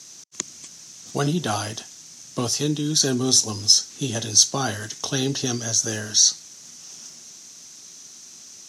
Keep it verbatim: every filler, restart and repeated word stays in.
When he died, both Hindus and Muslims he had inspired claimed him as theirs.